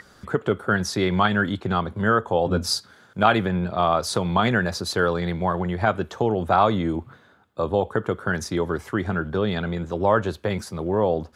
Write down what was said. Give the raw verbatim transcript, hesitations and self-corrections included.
Cryptocurrency, a minor economic miracle that's not even uh, so minor necessarily anymore. When you have the total value of all cryptocurrency over three hundred billion, I mean, the largest banks in the world